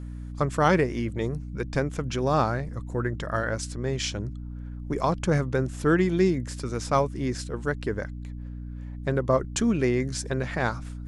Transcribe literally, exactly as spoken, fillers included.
On Friday evening, the tenth of July, according to our estimation, we ought to have been thirty leagues to the southeast of Reykjavik, and about two leagues and a half